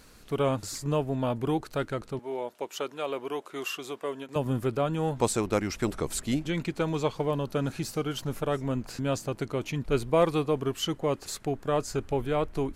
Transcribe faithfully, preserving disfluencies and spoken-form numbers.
która znowu ma bruk, tak jak to było poprzednio, ale bruk już w zupełnie nowym wydaniu. Poseł Dariusz Piątkowski. Dzięki temu zachowano ten historyczny fragment miasta Tykocin. To jest bardzo dobry przykład współpracy powiatu